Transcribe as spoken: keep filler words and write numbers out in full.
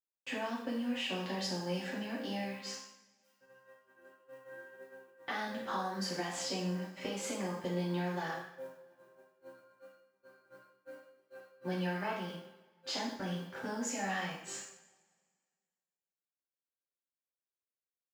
dropping your shoulders away from your ears, and palms resting facing open in your lap. When you're ready, gently close your eyes.